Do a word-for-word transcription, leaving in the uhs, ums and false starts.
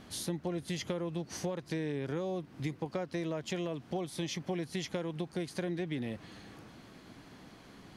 Sunt polițiști care o duc foarte rău, din păcate la celălalt pol sunt și polițiști care o duc extrem de bine.